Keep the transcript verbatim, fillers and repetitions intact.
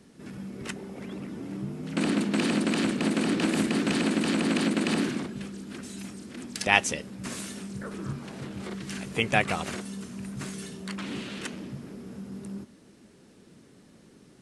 That's it. I think that got him.